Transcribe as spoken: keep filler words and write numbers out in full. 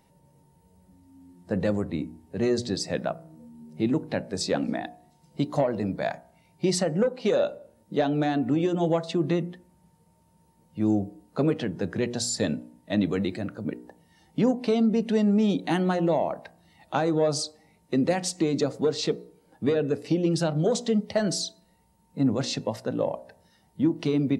The devotee raised his head up. He looked at this young man. He called him back. He said, "Look here, young man, do you know what you did? You committed the greatest sin anybody can commit. You came between me and my Lord. I was in that stage of worship where the feelings are most intense in worship of the Lord. You came between